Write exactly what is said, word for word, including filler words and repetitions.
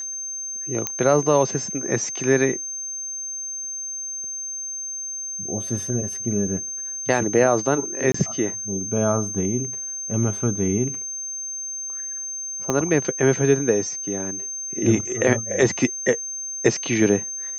Yok, biraz daha o sesin eskileri, O sesin eskileri. yani Şimdi beyazdan bu değil, eski. değil, beyaz değil, M F Ö değil. Sanırım M F Ö'lerin de eski yani. E- e- MFÖ'den de Eski e- eski jüri.